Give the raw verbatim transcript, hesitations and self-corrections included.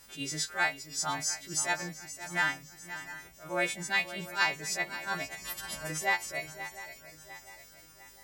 Jesus Christ, Psalms two seven nine. Revelations nineteen five, the second coming. What does that say?